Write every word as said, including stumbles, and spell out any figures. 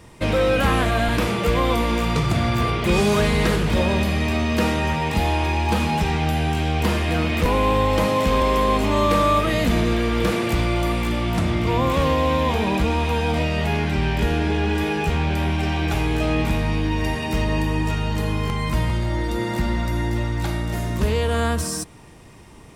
But I don't know, going home. You're going home. When I